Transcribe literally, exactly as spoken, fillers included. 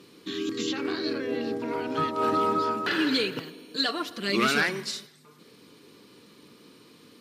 Lleida, la vostra emissora.